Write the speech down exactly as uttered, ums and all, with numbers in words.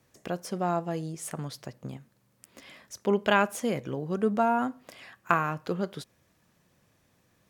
zpracovávají samostatně. Spolupráce je dlouhodobá a tuhletu